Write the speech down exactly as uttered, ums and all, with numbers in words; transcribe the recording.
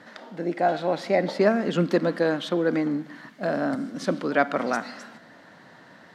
dedicades a la ciència és un tema que segurament se'n podrà parlar.